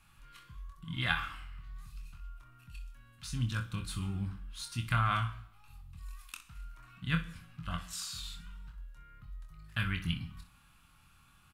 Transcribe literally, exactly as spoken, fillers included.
Ja. Musím jít to, co stická. Yep, that's everything.